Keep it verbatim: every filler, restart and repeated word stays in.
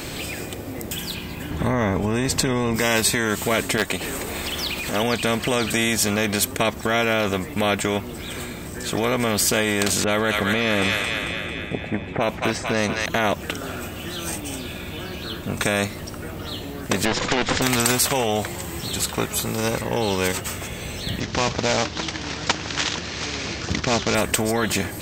Alright, well these two little guys here are quite tricky. I went to unplug these and they just popped right out of the module. So what I'm going to say is, is I recommend that you pop this thing out. Okay? It just clips into this hole. It just clips into that hole there. You pop it out. You pop it out towards you.